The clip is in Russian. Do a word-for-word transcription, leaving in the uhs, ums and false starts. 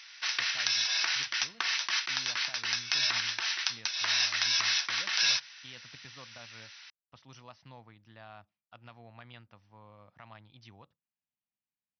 тайна завершилась и оставила незабываемый след на жизни Достоевского. И этот эпизод даже послужил основой для одного момента в романе «Идиот».